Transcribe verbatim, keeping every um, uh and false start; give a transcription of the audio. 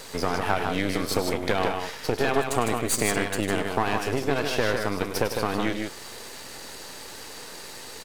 on how to use them so we don't. So today I'm with Tony from Standard T V and Appliance, and he's going to share some of the tips on you